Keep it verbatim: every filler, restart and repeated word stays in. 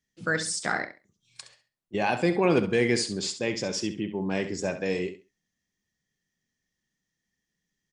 first start? Yeah, I think one of the biggest mistakes I see people make is that they